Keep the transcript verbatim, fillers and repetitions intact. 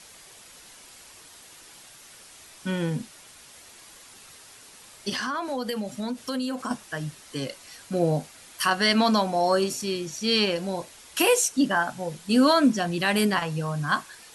うん。いや、もうでも本当に良かった行って。もう食べ物も美味しいし、もう景色がもう日本じゃ見られないような